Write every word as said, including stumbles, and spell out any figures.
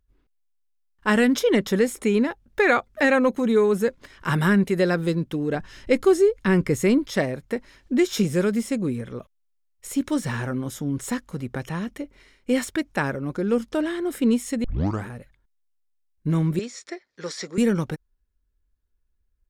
Arancina e Celestina però erano curiose, amanti dell'avventura, e così, anche se incerte, decisero di seguirlo. Si posarono su un sacco di patate e aspettarono che l'ortolano finisse di lavorare. Non viste, lo seguirono per